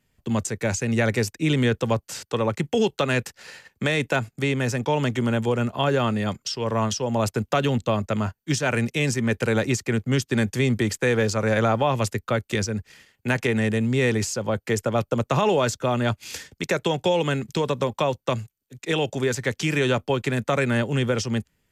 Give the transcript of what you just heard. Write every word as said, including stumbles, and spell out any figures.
sekä sen jälkeiset ilmiöt ovat todellakin puhuttaneet meitä viimeisen kolmenkymmenen vuoden ajan ja suoraan suomalaisten tajuntaan tämä Ysärin ensimetreillä iskenyt mystinen Twin Peaks T V-sarja elää vahvasti kaikkien sen näkeneiden mielissä, vaikkei sitä välttämättä haluaiskaan. Ja mikä tuon kolmen tuotantokautta elokuvia sekä kirjoja poikineen tarina ja universumin